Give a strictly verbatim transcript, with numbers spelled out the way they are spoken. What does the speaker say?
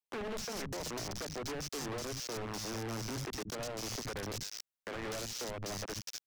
Uno se me dice, ¿no? O sea, podrías ayudar esto, alguna gente que pueda para ayudar esto a trabajar